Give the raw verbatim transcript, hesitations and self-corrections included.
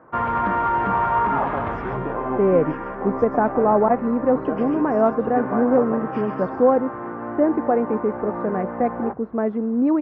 Série. O espetáculo ao ar livre é o segundo maior do Brasil, reunindo quinhentos atores, cento e quarenta e seis profissionais técnicos, mais de mil